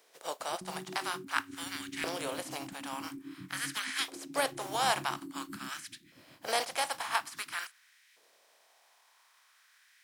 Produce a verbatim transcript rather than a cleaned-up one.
podcast on whichever platform or channel you're listening to it on, as this will help spread the word about the podcast, and then together perhaps we can